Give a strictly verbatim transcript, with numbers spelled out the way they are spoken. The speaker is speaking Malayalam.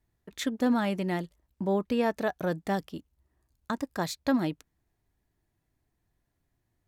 പ്രക്ഷുബ്ധമായതിനാൽ ബോട്ട് യാത്ര റദ്ദാക്കി. അത് കഷ്ടമായി.